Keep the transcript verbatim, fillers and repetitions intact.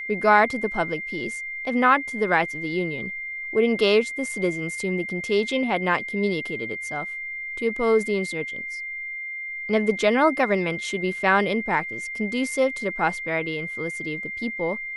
regard to the public peace, if not to the rights of the Union, would engage the citizens to whom the contagion had not communicated itself, to oppose the insurgents. And if the general government should be found in practice conducive to the prosperity and felicity of the people,